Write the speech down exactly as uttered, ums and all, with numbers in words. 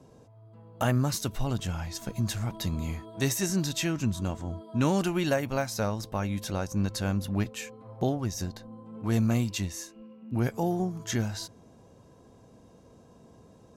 I must apologise for interrupting you. This isn't a children's novel, nor do we label ourselves by utilising the terms witch or wizard. We're mages. We're all just